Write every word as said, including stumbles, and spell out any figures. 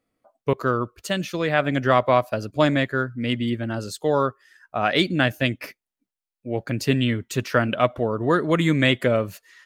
Booker potentially having a drop-off as a playmaker, maybe even as a scorer. Uh, Ayton, I think, will continue to trend upward. Where, what do you make of